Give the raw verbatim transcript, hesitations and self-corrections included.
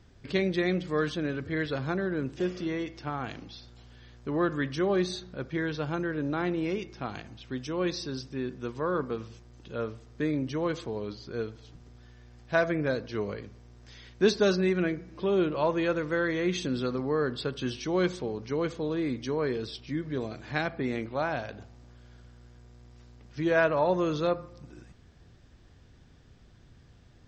The King James Version, it appears one hundred fifty-eight times. The word rejoice appears one hundred ninety-eight times. Rejoice is the, the verb of, of being joyful, of having that joy. This doesn't even include all the other variations of the word, such as joyful, joyfully, joyous, jubilant, happy, and glad. If you add all those up,